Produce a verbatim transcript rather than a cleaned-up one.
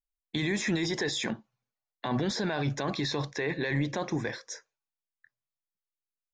Il eut une hésitation ; un bon samaritain qui sortait la lui tint ouverte.